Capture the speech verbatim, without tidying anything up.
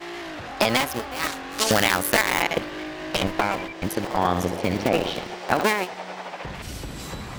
And that's without going outside and falling into the arms of temptation. Okay?